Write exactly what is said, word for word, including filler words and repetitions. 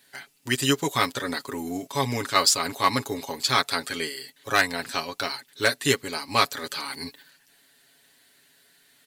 วิทยุเพื่อความตระหนักรู้ข้อมูลข่าวสารความมั่นคงของชาติทางทะเลรายงานข่าวอากาศและเทียบเวลามาตรฐาน